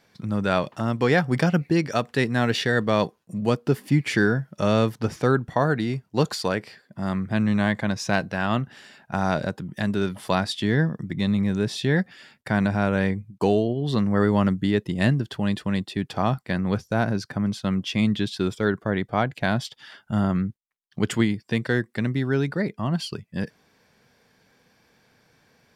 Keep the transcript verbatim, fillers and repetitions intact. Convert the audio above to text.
No doubt. Uh, but yeah, we got a big update now to share about what the future of the third party looks like. Um, Henry and I kind of sat down uh, at the end of last year, beginning of this year, kind of had a goals and where we want to be at the end of twenty twenty-two talk. And with that has come in some changes to the third party podcast, um, which we think are going to be really great, honestly. It,